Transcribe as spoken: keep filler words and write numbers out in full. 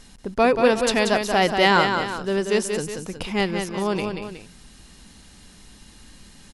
The boat would have turned upside down for the resistance of the canvas awning.